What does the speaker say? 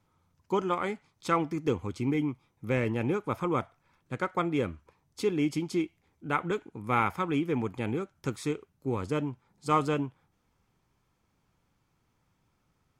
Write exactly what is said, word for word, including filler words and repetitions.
Cốt lõi trong tư tưởng Hồ Chí Minh về nhà nước và pháp luật là các quan điểm, triết lý chính trị, đạo đức và pháp lý về một nhà nước thực sự của dân, do dân,